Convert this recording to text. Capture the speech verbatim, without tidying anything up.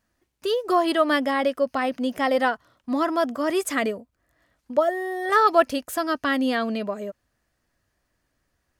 कति गहिरोमा गाडेको पाइप निकालेर मर्मत गरिछाड्यौ। बल्ल अब ठिकसँग पानी आउने भयो।